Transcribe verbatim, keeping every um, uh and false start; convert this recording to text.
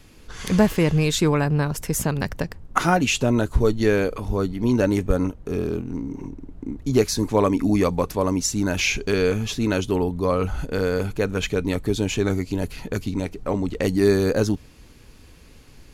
Beférni is jó lenne, azt hiszem nektek. Hál' Istennek, hogy, hogy minden évben ö, igyekszünk valami újabbat, valami színes, ö, színes dologgal ö, kedveskedni a közönségnek, akinek, akiknek amúgy egy, ö, ezúttal